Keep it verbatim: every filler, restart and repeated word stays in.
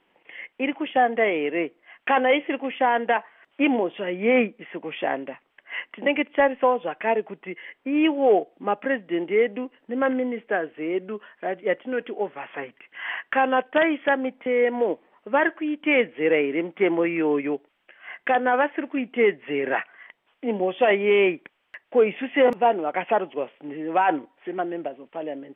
iri kushanda here? Kana isiri kushanda, imhosva yei isi kushanda? Tinenge ticharisawo zvakare kuti iwo mapresident edu nemaministers edu yatinoti oversight, kana taisa mitemo vari kuiteedzera here mitemo iyoyo? Kana vasiri kuiteedzera, imhosva yei? Ko isu sevanhu vakasarudzwa nevanhu sema members of parliament